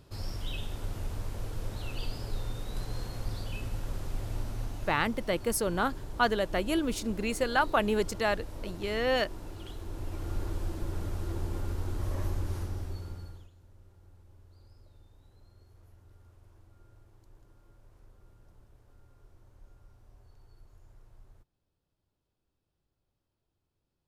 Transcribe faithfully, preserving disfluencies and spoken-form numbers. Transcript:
Pant தைக்க சொன்னா அதுல தையல் மிஷின் கிரீஸ் எல்லாம் பண்ணி வச்சிட்டாரு. ஐயே!